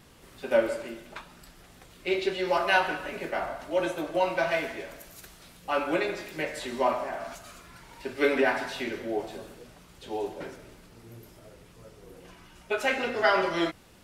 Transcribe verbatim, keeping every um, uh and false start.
to those people. Each of you right now can think about, what is the one behaviour I'm willing to commit to right now to bring the attitude of water to all of those people? But take a look around the room.